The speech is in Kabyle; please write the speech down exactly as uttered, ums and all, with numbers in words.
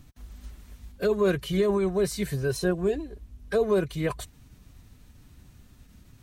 Awer k-yawi wasif d asawen, awer k-yeqfel